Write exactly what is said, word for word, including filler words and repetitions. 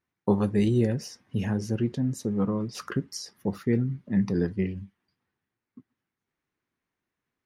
Over the years, he has written several scripts for film and television.